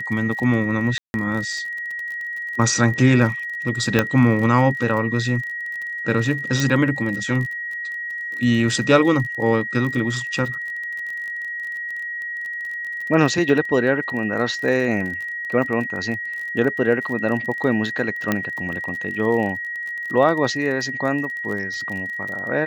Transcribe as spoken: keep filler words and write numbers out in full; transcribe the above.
recomiendo como una música más, más tranquila, lo que sería como una ópera o algo así. Pero sí, esa sería mi recomendación. ¿Y usted tiene alguna? ¿O qué es lo que le gusta escuchar? Bueno, sí, yo le podría recomendar a usted, qué buena pregunta, sí. Yo le podría recomendar un poco de música electrónica, como le conté. Yo lo hago así de vez en cuando, pues como para ver.